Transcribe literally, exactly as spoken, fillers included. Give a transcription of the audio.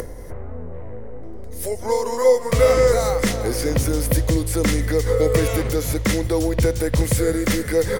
Folclorul românesc. Esență în sticluță mică, o peste de secundă, uite-te cum se ridică.